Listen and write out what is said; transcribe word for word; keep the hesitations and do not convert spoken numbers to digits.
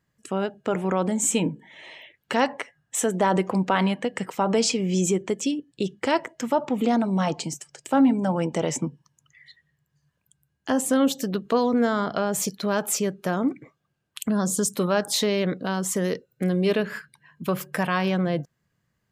твоя първороден син. Как създаде компанията, каква беше визията ти и как това повлия на майчинството? Това ми е много интересно. Аз само ще допълна а, ситуацията а, с това, че а, се намирах в края на